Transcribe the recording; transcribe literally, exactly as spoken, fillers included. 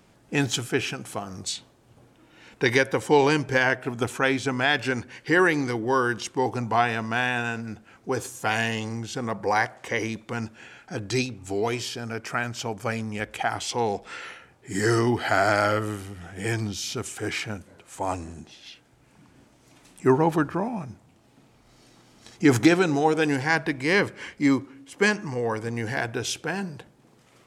insufficient funds. To get the full impact of the phrase, imagine hearing the words spoken by a man with fangs and a black cape and a deep voice in a Transylvania castle. You have insufficient funds. You're overdrawn. You've given more than you had to give. You spent more than you had to spend.